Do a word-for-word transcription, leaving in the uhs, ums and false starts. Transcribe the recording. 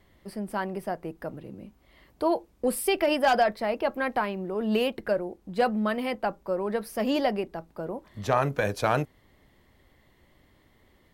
उस इंसान के साथ एक कमरे में, तो उससे कहीं ज़्यादा अच्छा है कि अपना टाइम लो, लेट करो, जब मन है तब करो, जब सही लगे तब करो। जान पहचान